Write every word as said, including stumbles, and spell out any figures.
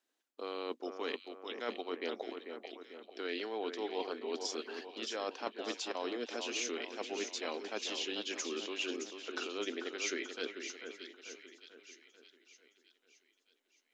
呃，不会，应该不会变苦。对，因为我做过很多次，你只要它不会焦，因为它是水，它不会焦，它其实一直煮的都是可乐里面那个水分。